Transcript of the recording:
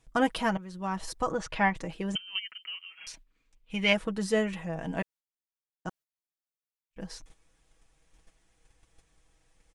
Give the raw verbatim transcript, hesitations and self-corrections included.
On account of his wife's spotless character, he was he therefore deserted her and opened